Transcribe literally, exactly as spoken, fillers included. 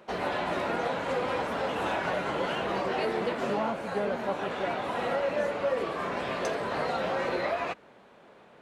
We'll have to get a couple shots.